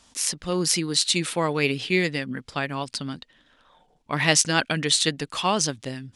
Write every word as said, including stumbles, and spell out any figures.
"Suppose he was too far away to hear them," replied Altamont, "or has not understood the cause of them.